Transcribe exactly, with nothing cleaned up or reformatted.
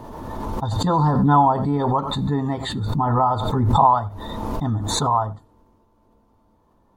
I still have no idea what to do next with my Raspberry Pi, Emmett sighed.